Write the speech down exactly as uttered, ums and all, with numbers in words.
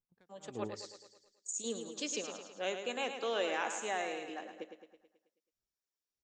mucho por eso. Sí, muchísimo. Él tiene todo de Asia, de, la- de